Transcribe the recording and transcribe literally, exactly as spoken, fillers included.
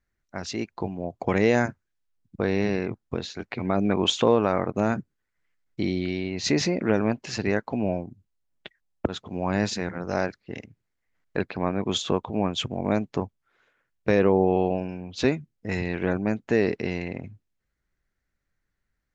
así como Corea, fue pues el que más me gustó, la verdad. Y sí, sí, realmente sería como, pues como ese, ¿verdad? El que, el que más me gustó como en su momento. Pero mm, sí, eh, realmente... eh,